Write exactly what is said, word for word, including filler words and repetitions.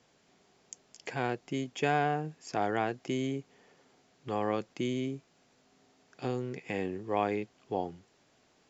Khatijah Surattee Norothy Ng and Ron Wong